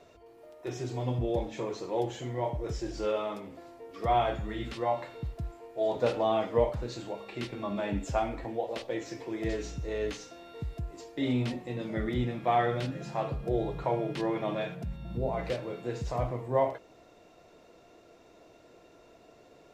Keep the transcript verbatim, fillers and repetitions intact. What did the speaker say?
This is my number one choice of ocean rock. This is um, dried reef rock or dead live rock. This is what I keep in my main tank, and what that basically is, is it's been in a marine environment, it's had all the coral growing on it. What I get with this type of rock